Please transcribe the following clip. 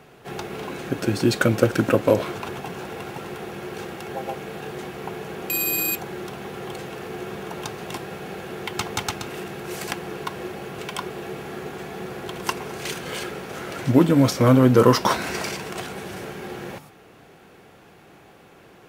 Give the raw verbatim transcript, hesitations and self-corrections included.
Это здесь контакт и пропал. Будем восстанавливать дорожку.